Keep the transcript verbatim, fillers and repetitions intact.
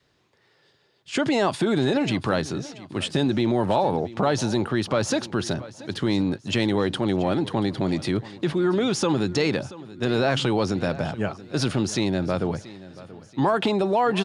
Stripping out food and energy prices, which tend to be more volatile, prices increased by six percent between January twenty-one and twenty twenty-two. If we remove some of the data, then it actually wasn't that bad. Yeah. This is from C N N, by the way. Marking the largest